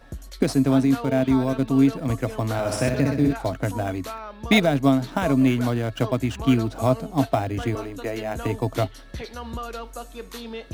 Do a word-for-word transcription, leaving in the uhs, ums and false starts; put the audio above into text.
Köszöntöm az Inforádió hallgatóit, a mikrofonnál a szerkesztő Farkas Dávid. Vívásban három-négy magyar csapat is kijuthat a párizsi olimpiai játékokra.